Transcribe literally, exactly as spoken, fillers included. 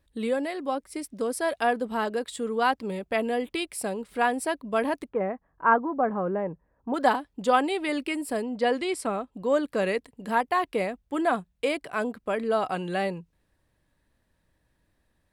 Lionel बौक्सिस दोसर अर्धभागक शुरुआतमे पेनल्टीक सङ्ग फ्रांसक बढ़तकेँ आगू बढ़ौलनि मुदा जॉनी विल्किंसन जल्दीसँ गोल करैत घाटाकेँ पुनः एक अङ्क पर लऽ अनलनि।